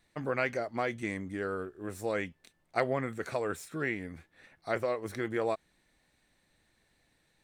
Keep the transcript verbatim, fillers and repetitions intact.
remember when I got my Game Gear, it was like, I wanted the color screen. I thought it was going to be a lot